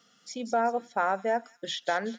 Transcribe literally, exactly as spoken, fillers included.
Fahrwerk bestand